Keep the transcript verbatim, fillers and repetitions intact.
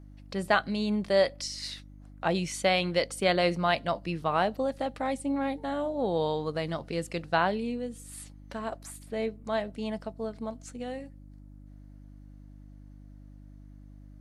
Does that mean that, are you saying that C L Os might not be viable if they're pricing right now, or will they not be as good value as perhaps they might have been a couple of months ago?